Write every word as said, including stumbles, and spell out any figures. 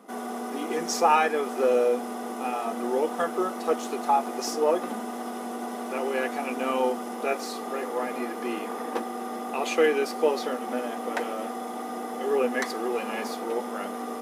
the inside of the, uh, the roll crimper touch the top of the slug. That way I kind of know that's right where I need to be. I'll show you this closer in a minute, but uh, it really makes a really nice roll crimp.